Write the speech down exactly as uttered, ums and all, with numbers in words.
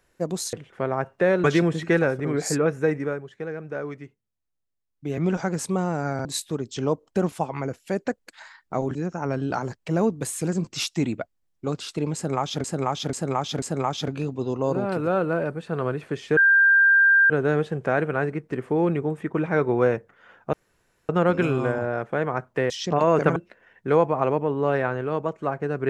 يا بص، فالعتال، ما دي الشركات دي بتدفع مشكله، دي ما فلوس. بيحلوها ازاي؟ دي بقى مشكله جامده قوي دي. بيعملوا حاجه اسمها ستورج، اللي هو بترفع ملفاتك او الداتا على ال- على الكلاود، بس لازم تشتري بقى. اللي هو تشتري مثلا ال عشرة مثلا ال عشرة مثلا ال عشرة مثلا ال عشرة جيجا بدولار لا وكده. لا لا يا باشا، انا ماليش في الشراء ده يا باشا. انت عارف انا عايز اجيب تليفون يكون فيه كل حاجه جواه. انا راجل اه، آه، فاهم عتال. الشركه اه طب، بتعمل. اللي هو بقى على باب الله يعني، اللي هو بطلع كده